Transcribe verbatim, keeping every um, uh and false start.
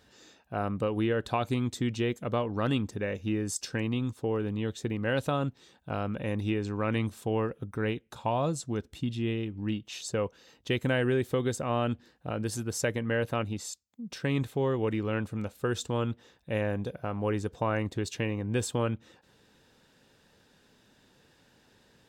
Um, but we are talking to Jake about running today. He is training for the New York City Marathon, um, and he is running for a great cause with P G A Reach. So Jake and I really focus on, uh, this is the second marathon he's trained for, what he learned from the first one, and um, what he's applying to his training in this one.